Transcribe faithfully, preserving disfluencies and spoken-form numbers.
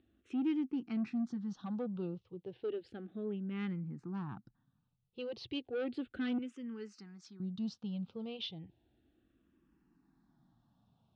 seated at the entrance of his humble booth with the foot of some holy man in his lap. He would speak words of kindness and wisdom as he reduced the inflammation.